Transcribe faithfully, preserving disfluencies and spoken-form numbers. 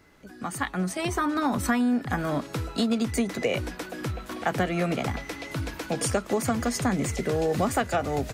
まあ、さあの声優さんのサインあのいいねリツイートで当たるよみたいな企画を参加したんですけど、まさかの